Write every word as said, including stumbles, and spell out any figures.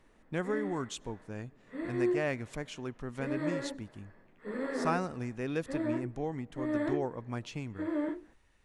Never a word spoke they, and the gag effectually prevented me speaking. Silently they lifted me and bore me toward the door of my chamber.